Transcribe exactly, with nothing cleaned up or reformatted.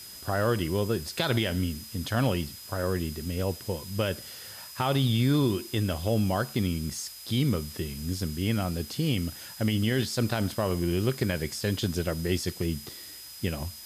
priority? Well, it's got to be, I mean, internally priority to mail pull, but how do you, in the whole marketing scheme of things and being on the team, I mean, you're sometimes probably looking at extensions that are basically, you know,